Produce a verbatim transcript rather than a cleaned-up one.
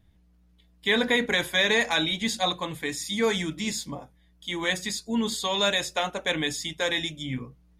Kelkaj prefere aliĝis al konfesio judisma, kiu estis unusola restanta permesita religio.